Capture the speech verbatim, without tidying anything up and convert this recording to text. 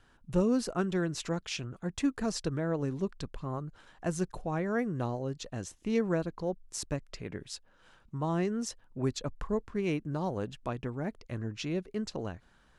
Those under instruction are too customarily looked upon as acquiring knowledge as theoretical spectators, minds which appropriate knowledge by direct energy of intellect.